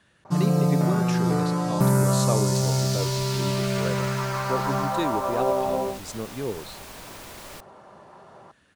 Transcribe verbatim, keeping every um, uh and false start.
And even if it were true in this part of your soul is not devoted to evil forever, what will you do with the other part that is not yours?